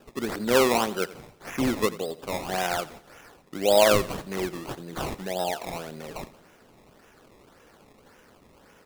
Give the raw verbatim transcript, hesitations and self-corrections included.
it is no longer feasible to have large navies in these small R N As.